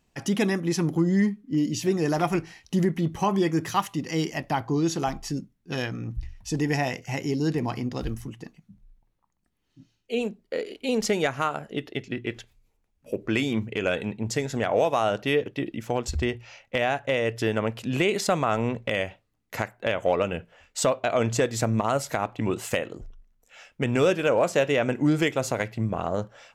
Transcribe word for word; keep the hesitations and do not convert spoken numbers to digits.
at de kan nemt ligesom ryge i, i svinget, eller i hvert fald, de vil blive påvirket kraftigt af, at der er gået så lang tid. Øhm, så det vil have, have ældet dem og ændret dem fuldstændig. En, en ting, jeg har et, et, et problem, eller en, en ting, som jeg overvejede det, det, i forhold til det, er, at når man læser mange af, af rollerne, så orienterer de sig meget skarpt imod faldet. Men noget af det, der også er, det er, at man udvikler sig rigtig meget.